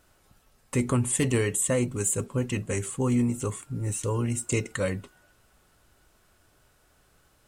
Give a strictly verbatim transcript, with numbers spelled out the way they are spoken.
The Confederate side was supported by four units of Missouri State Guard.